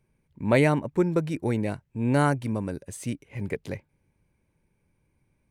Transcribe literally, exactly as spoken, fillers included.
ꯃꯌꯥꯝ ꯑꯄꯨꯟꯕꯒꯤ ꯑꯣꯏꯅ ꯉꯥꯒꯤ ꯃꯃꯜ ꯑꯁꯤ ꯍꯦꯟꯒꯠꯂꯦ꯫